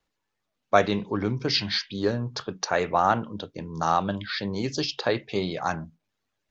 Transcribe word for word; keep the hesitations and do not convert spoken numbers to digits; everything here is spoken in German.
Bei den Olympischen Spielen tritt Taiwan unter dem Namen Chinesisch Taipeh an.